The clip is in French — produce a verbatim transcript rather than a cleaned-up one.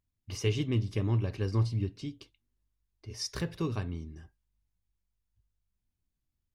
Il s'agit de médicaments de la classe d'antibiotiques des streptogramines.